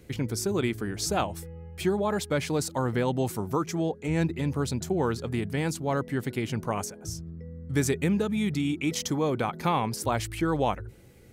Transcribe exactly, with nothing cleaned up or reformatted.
facility for yourself, Pure Water specialists are available for virtual and in-person tours of the advanced water purification process. Visit m w d h two o dot com slash pure water.